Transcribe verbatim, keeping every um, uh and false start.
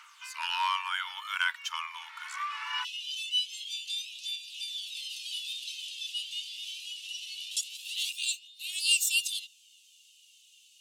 Szavalhajó öreg csallóközi.